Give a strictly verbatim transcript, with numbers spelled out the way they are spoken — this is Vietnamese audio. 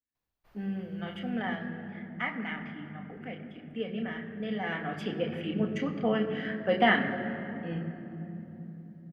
Ừm, nói chung là app nào thì nó cũng phải kiếm tiền ấy mà, nên là nó chỉ miễn phí một chút thôi. Với cả ừm.